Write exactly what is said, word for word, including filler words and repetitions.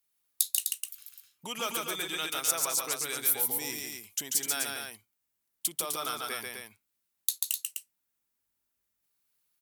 Goodluck Ebele Jonathan served as president for May twenty-ninth, two thousand ten.